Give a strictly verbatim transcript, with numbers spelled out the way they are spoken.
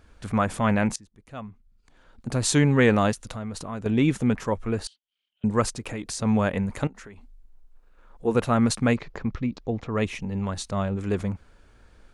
of my finances become, that I soon realised that I must either leave the metropolis and rusticate somewhere in the country, or that I must make a complete alteration in my style of living.